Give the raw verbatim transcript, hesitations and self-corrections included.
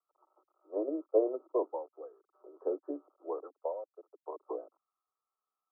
Many famous football players and coaches were involved in the program.